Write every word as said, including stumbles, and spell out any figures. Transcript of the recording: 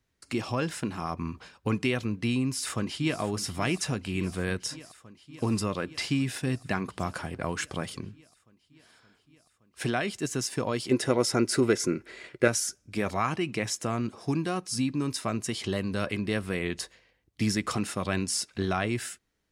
geholfen haben und deren Dienst von hier aus weitergehen wird, unsere tiefe Dankbarkeit aussprechen. Vielleicht ist es für euch interessant zu wissen, dass gerade gestern hundertsiebenundzwanzig Länder in der Welt diese Konferenz live